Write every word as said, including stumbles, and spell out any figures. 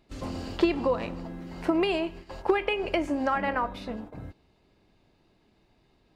Keep going. For me, quitting is not an option.